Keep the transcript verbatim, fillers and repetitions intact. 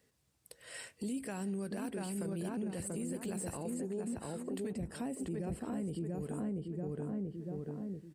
Liga nur dadurch Liga vermieden, nur dadurch dass vermieden, diese Klasse dass aufgehoben Klasse und mit der Kreisliga vereinigt wurde.